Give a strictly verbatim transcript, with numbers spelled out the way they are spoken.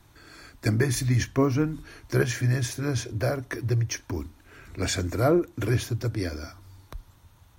També s'hi disposen tres finestres d'arc de mig punt, la central resta tapiada.